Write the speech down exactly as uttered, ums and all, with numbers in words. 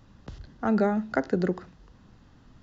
ага как ты друг